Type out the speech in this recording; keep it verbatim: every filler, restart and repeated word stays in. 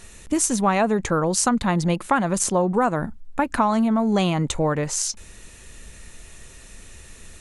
This is why other turtles sometimes make fun of a slow brother by calling him a land tortoise.